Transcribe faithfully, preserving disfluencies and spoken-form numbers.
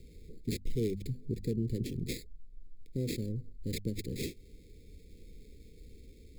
is paved with good intentions. Also, asbestos.